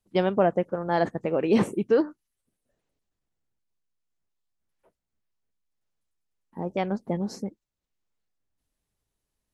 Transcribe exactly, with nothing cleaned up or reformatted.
Ya me embolaté con una de las categorías. ¿Y tú? Ah, ya no, ya no sé.